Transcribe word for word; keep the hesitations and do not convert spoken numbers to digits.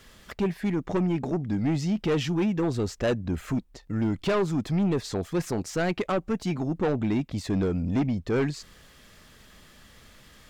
Quel fut le premier groupe de musique à jouer dans un stade de foot? Le quinze août mille neuf cent soixante-cinq, un petit groupe anglais qui se nomme les Beatles